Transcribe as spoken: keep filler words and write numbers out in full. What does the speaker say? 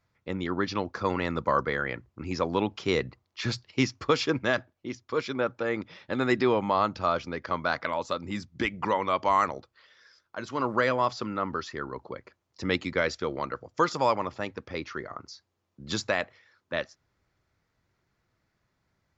in the original Conan the Barbarian when he's a little kid. Just he's pushing that he's pushing that thing, and then they do a montage and they come back and all of a sudden he's big grown up Arnold. I just want to rail off some numbers here real quick to make you guys feel wonderful. First of all, I want to thank the Patreons. Just that that's